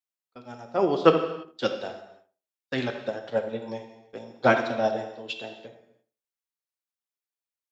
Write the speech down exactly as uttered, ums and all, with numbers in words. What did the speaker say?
का गाना था वो सब चलता है। सही लगता है ट्रैवलिंग में, कहीं गाड़ी चला रहे हैं तो उस टाइम पे।